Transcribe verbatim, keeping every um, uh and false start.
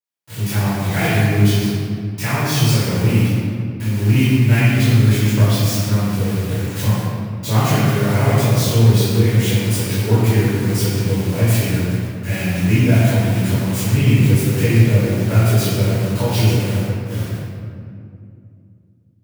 in talent like I do, which is talent's just like a lead. And the lead, ninety percent of the research process is not for fun. So I'm trying to figure out how to tell stories so they understand what's like to work here, what's like to build a life here, and lead that company come up for me because the pay is better, the benefits are better, the culture is better.